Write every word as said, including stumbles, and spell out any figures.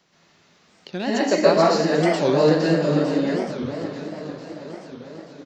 Can I take a bus to Metropolitan Condominium?